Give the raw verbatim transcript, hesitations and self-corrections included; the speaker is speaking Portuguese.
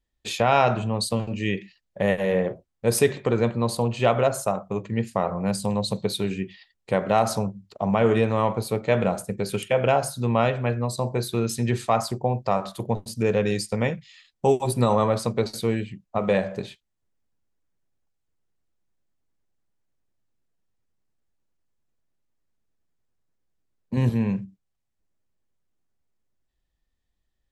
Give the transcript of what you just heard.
fechados, não são de. é, eu sei que, por exemplo, não são de abraçar, pelo que me falam, né? São, não são pessoas de, que abraçam, a maioria não é uma pessoa que abraça. Tem pessoas que abraçam e tudo mais, mas não são pessoas assim de fácil contato. Tu consideraria isso também? Ou não, é, mas são pessoas abertas? Uhum.